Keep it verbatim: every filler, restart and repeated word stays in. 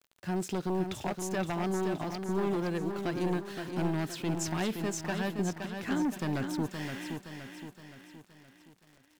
Kanzlerin trotz der Warnungen aus Polen oder der Ukraine an Nord Stream zwei festgehalten hat. Wie kam es denn dazu?